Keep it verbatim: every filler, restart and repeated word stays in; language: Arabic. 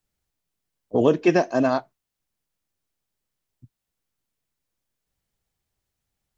وغير كده انا